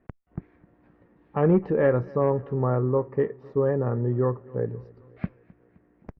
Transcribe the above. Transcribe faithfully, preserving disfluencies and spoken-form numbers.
I need to add a song to my Lo Que Suena New York playlist.